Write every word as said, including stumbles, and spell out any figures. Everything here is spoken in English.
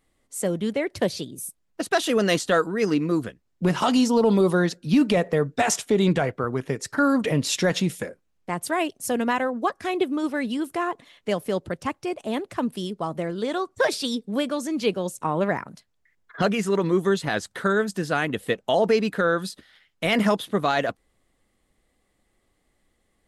So do their tushies. Especially when they start really moving. With Huggies Little Movers, you get their best-fitting diaper with its curved and stretchy fit. That's right. So no matter what kind of mover you've got, they'll feel protected and comfy while their little tushy wiggles and jiggles all around. Huggies Little Movers has curves designed to fit all baby curves and helps provide a